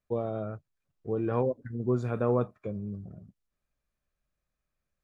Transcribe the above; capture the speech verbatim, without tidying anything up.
و... واللي هو كان جوزها دوت كان